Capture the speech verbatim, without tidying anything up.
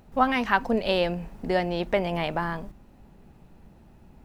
ว่าไงคะคุณเอมเดือนนี้เป็นยังไงบ้าง